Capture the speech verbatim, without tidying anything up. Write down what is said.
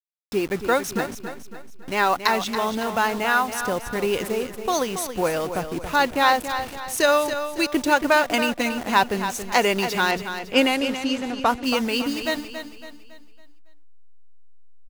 David Grossman. Now, as you all know by now, Still Pretty is a fully spoiled Buffy podcast, so we could talk about anything that happens at any time in any season of Buffy, and maybe even